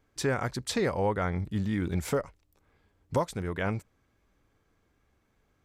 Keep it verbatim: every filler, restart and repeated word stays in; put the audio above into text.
til at acceptere overgangen i livet end før. Voksne vil jo gerne